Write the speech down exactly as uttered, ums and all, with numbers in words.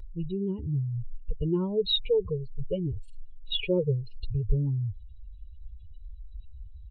We do not know, but the knowledge struggles within us, struggles to be born.